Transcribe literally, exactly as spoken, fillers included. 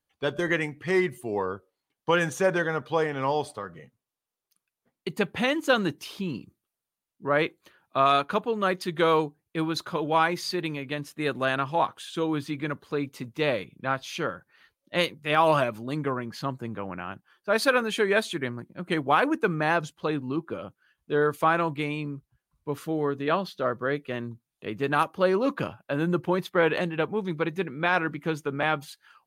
that they're getting paid for, but instead they're going to play in an all-star game? It depends on the team, right? Uh, a couple nights ago, it was Kawhi sitting against the Atlanta Hawks. So is he going to play today? Not sure. And they all have lingering something going on. So I said on the show yesterday, I'm like, okay, why would the Mavs play Luka their final game before the All-Star break? And they did not play Luka. And then the point spread ended up moving, but it didn't matter because the Mavs